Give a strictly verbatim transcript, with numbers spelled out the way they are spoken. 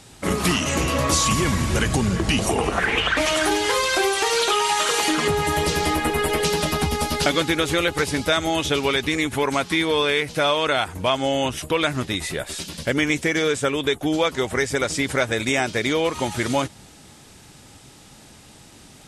Siempre contigo. A continuación les presentamos el boletín informativo de esta hora. Vamos con las noticias. El Ministerio de Salud de Cuba, que ofrece las cifras del día anterior, confirmó